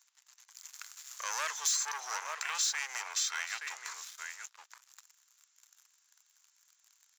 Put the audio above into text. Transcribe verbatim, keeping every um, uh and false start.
Ларгус Фургон. Плюсы и минусы. Ютуб.